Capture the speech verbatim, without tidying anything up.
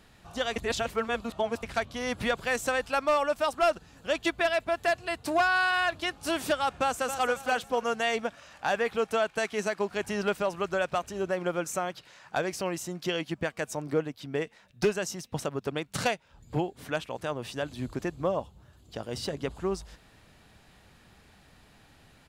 Direct des shuffle même doucement, mais c'est craqué. Et puis après, ça va être la mort. Le first blood récupérer peut-être l'étoile qui ne suffira pas. Ça sera le flash pour NoName avec l'auto-attaque et ça concrétise le first blood de la partie. NoName level cinq avec son Lee Sin qui récupère quatre cents de gold et qui met deux assists pour sa bottom lane. Très beau flash lanterne au final du côté de Mort qui a réussi à gap close.